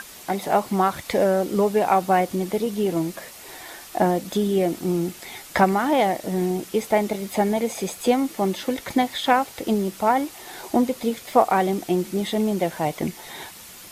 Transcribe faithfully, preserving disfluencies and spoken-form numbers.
als auch macht äh, Lobbyarbeit mit der Regierung. Äh, die äh, Kamaya äh, ist ein traditionelles System von Schuldknechtschaft in Nepal und betrifft vor allem ethnische Minderheiten.